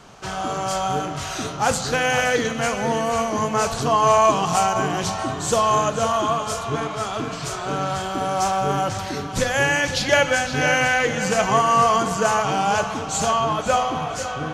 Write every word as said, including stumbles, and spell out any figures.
از خیمه اومد خواهرش سادات ببخشد، تکیه به نیزه ها زد سادات